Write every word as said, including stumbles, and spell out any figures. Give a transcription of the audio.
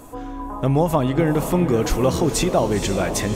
那模仿一个人的风格，除了后期到位之外，前